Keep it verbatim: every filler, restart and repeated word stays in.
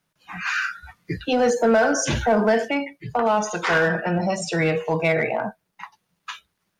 He was the most prolific philosopher in the history of Bulgaria.